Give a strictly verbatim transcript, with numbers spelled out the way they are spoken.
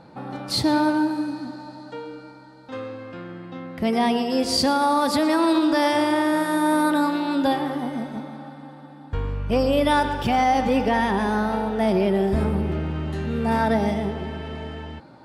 참 그냥 있어주면 되는데 이렇게 비가 내리는 날에